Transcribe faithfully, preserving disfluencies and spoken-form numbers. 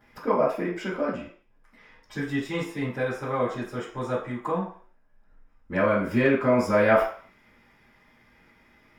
tylko łatwiej przychodzi. Czy w dzieciństwie interesowało Cię coś poza piłką? Miałem wielką zajawkę.